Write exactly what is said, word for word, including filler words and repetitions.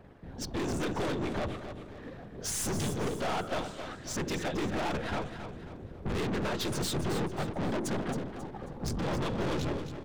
спецзаконников, с депутатов, с этих олигархов. Время начаться суду, откуда церковь? С Дома Божьего.